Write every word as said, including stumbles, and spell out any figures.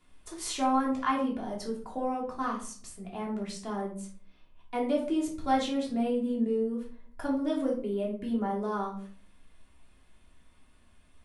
of straw and ivy buds with coral clasps and amber studs. And if these pleasures may thee move, come live with me and be my love.